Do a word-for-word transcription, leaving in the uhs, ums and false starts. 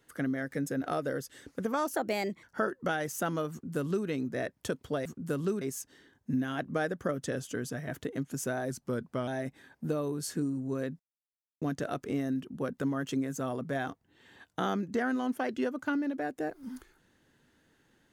African Americans and others. But they've also been hurt by some of the looting that took place. The looting, not by the protesters, I have to emphasize, but by those who would want to upend what the marching is all about. Um, Darren Lonefight, do you have a comment about that?